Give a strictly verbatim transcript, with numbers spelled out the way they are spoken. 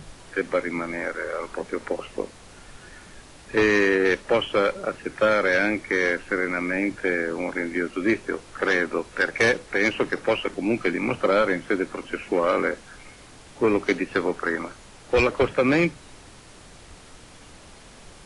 debba rimanere al proprio posto e possa accettare anche serenamente un rinvio a giudizio, credo, perché penso che possa comunque dimostrare in sede processuale quello che dicevo prima. Con l'accostamento